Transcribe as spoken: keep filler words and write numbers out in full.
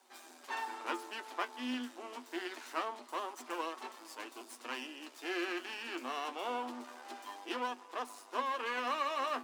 Разбив по киль бутыль шампанского, сойдут строители на мол, и вот просторы